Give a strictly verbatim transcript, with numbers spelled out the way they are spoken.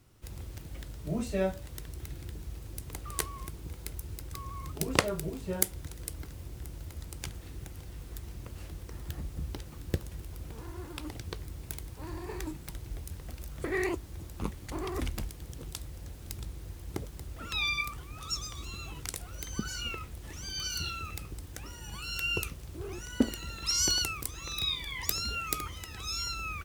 Буся. Буся, Буся.